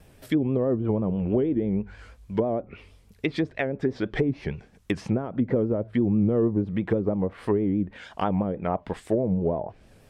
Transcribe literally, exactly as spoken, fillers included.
feel nerves when I'm waiting, but it's just anticipation. It's not because I feel nervous because I'm afraid I might not perform well.